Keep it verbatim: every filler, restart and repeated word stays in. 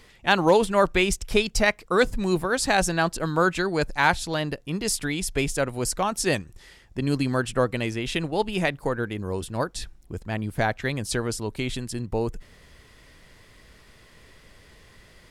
And Rosenort-based K-Tech Earth Movers has announced a merger with Ashland Industries based out of Wisconsin. The newly merged organization will be headquartered in Rosenort, with manufacturing and service locations in both